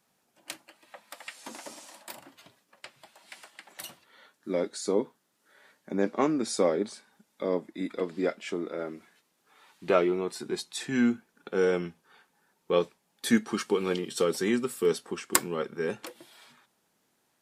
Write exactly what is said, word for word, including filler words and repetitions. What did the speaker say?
like so. And then on the sides of of the actual um, dial, you'll notice that there's two um, well two push buttons on each side. So here's the first push button right there,